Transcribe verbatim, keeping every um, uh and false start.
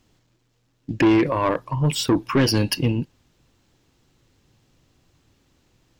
They are also present in